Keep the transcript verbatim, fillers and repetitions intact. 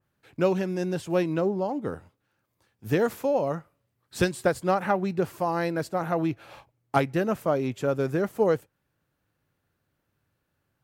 know him in this way no longer. Therefore, since that's not how we define, that's not how we identify each other, therefore, if